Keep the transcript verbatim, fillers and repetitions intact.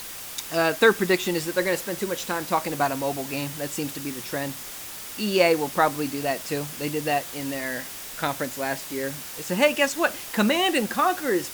Uh, third prediction is that they're going to spend too much time talking about a mobile game. That seems to be the trend. E A will probably do that too. They did that in their conference last year. They said, hey, guess what? Command and Conquer is